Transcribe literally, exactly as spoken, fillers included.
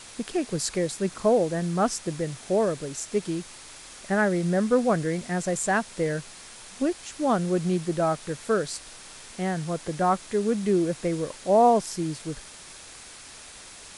The cake was scarcely cold and must have been horribly sticky, and I remember wondering as I sat there which one would need the doctor first, and what the doctor would do if they were all seized with